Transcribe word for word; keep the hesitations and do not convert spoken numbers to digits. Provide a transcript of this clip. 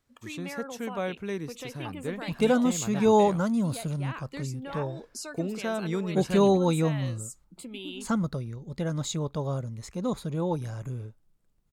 新새출발 플레이리스트 사연들 お寺の修行何をするのかというと、お経を読む、サムというお寺の仕事があるんですけど、それをやる。